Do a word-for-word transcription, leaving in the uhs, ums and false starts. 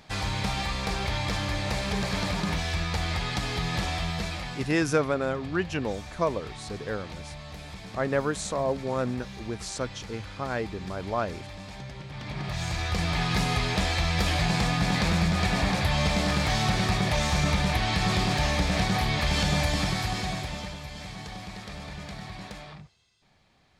It is of an original color, said Aramis. I never saw one with such a hide in my life.